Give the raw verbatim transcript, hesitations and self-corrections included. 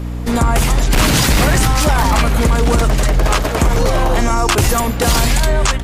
First blood, I'ma do my work, and I hope it don't die.